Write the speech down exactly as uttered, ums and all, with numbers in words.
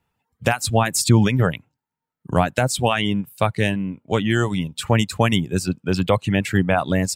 That's why it's still lingering, right? That's why in fucking, what year are we in? twenty twenty, there's a there's a documentary about Lance